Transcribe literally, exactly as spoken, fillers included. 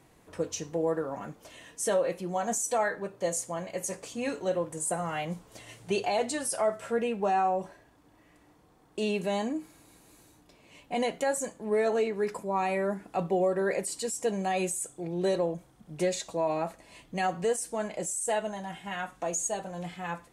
put your border on. So if you want to start with this one, it's a cute little design. The edges are pretty well even, and it doesn't really require a border. It's just a nice little dishcloth. Now this one is seven and a half by seven and a half